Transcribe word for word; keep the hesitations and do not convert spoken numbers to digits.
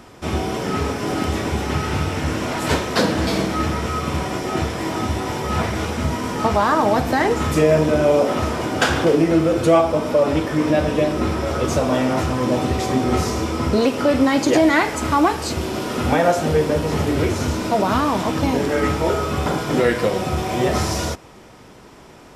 Oh wow, what size? Then uh, put a little bit drop of uh, liquid nitrogen. It's a minus one hundred ninety-six degrees. Liquid nitrogen yeah. At how much? Minus one hundred ninety-six degrees. Oh wow, okay. They're very cold. Very cold. Yes.